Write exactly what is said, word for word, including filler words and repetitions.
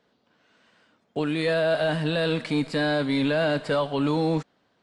قل يا أهل الكتاب لا تغلوا